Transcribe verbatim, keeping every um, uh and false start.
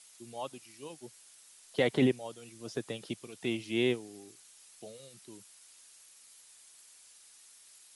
do modo de jogo, que é aquele modo onde você tem que proteger o ponto.